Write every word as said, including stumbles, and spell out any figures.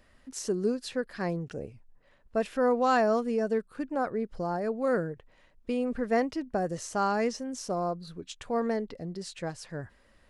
salutes her kindly, but for a while the other could not reply a word, being prevented by the sighs and sobs which torment and distress her.